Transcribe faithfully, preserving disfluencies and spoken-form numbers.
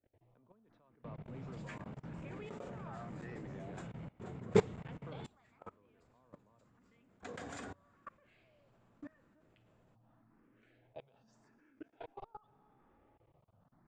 I'm going to talk about labor law. Here we